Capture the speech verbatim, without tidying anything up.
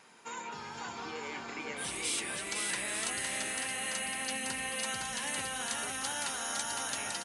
शर्म है